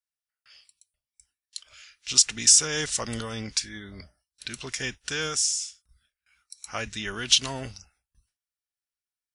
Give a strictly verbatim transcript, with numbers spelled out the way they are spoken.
Just to be safe, I'm going to duplicate this, hide the original,